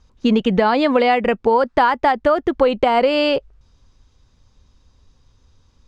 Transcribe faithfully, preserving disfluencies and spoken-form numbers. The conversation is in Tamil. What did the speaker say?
இன்னைக்கு தாயம் விளையாடுறப்போ தாத்தா தோத்து போயிட்டாரே.